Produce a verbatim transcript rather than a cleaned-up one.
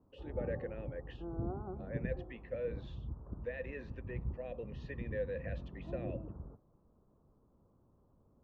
Mostly about economics, uh, and that's because that is the big problem sitting there that has to be solved.